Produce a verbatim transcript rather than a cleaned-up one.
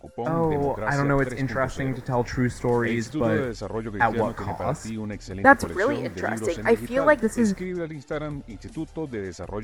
Oh, I don't know, it's interesting to tell true stories, but at what cost? That's really interesting. I feel like this is